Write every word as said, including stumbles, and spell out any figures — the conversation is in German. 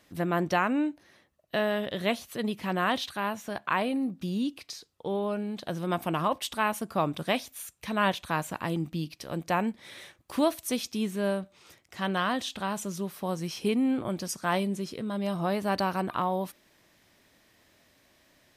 Wenn man dann äh, rechts in die Kanalstraße einbiegt und, also wenn man von der Hauptstraße kommt, rechts Kanalstraße einbiegt und dann kurvt sich diese Kanalstraße so vor sich hin und es reihen sich immer mehr Häuser daran auf.